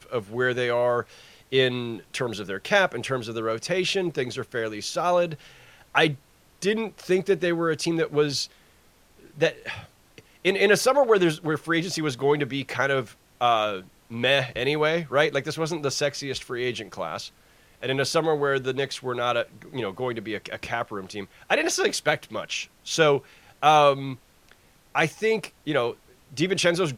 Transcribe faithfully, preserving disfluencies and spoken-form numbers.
of where they are in terms of their cap, in terms of the rotation. Things are fairly solid. I didn't think that they were a team that was that in, in a summer where there's where free agency was going to be kind of uh, meh anyway, right? Like this wasn't the sexiest free agent class. And in a summer where the Knicks were not a, you know, going to be a, a cap room team, I didn't necessarily expect much. So um, I think, you know, DiVincenzo's